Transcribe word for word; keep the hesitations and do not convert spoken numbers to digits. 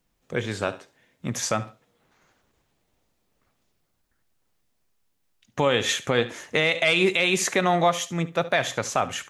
Pois, exato. Interessante. Pois, pois. É, é, é isso que eu não gosto muito da pesca, sabes?